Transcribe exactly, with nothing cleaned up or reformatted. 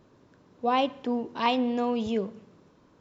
Why do I know you?